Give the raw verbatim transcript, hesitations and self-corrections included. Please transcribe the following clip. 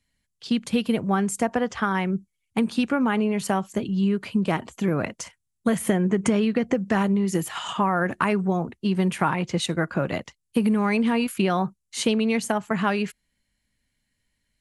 Keep taking it one step at a time and keep reminding yourself that you can get through it. Listen, the day you get the bad news is hard. I won't even try to sugarcoat it. Ignoring how you feel, shaming yourself for how you feel,